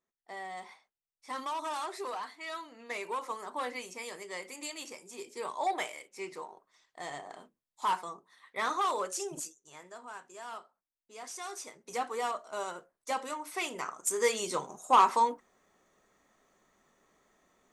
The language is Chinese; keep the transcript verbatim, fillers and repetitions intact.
呃，像猫和老鼠啊这种美国风的，或者是以前有那个《丁丁历险记》这种欧美这种呃画风。然后我近几年的话，比较比较消遣，比较不要呃比较不用费脑子的一种画风，